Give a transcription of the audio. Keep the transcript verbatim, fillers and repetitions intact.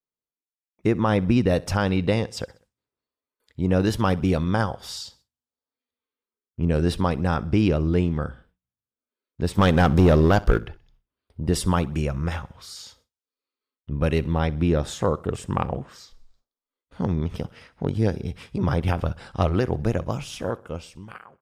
It might be that tiny dancer. You know, this might be a mouse. You know, this might not be a lemur. This might not be a leopard. This might be a mouse. But it might be a circus mouse. Oh, well, yeah, you might have a, a little bit of a circus mouse.